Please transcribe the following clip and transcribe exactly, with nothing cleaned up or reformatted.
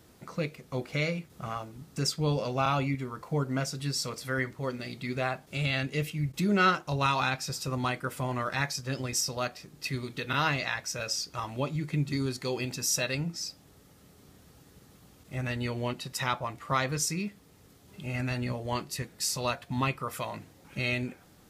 Click OK. Um, this will allow you to record messages, so it's very important that you do that. And if you do not allow access to the microphone or accidentally select to deny access, um, what you can do is go into Settings, and then you'll want to tap on Privacy, and then you'll want to select Microphone. And